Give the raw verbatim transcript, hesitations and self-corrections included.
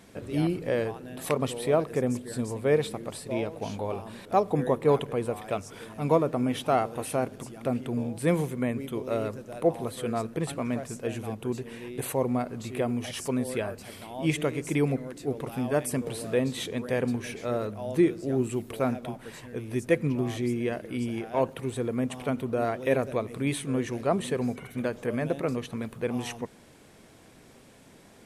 E, de forma especial, queremos desenvolver esta parceria com Angola, tal como qualquer outro país africano. Angola também está a passar por, portanto, um desenvolvimento uh, populacional, principalmente da juventude, de forma, digamos, exponencial. E isto aqui cria uma oportunidade sem precedentes em termos uh, de uso, portanto, de tecnologia e outros elementos, portanto, da era atual. Por isso, nós julgamos ser uma oportunidade tremenda para nós também podermos expor.